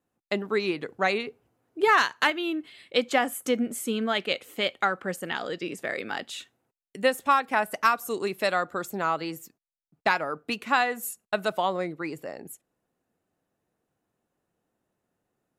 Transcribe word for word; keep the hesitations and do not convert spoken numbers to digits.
and read, right? Yeah, I mean, it just didn't seem like it fit our personalities very much. This podcast absolutely fit our personalities better because of the following reasons.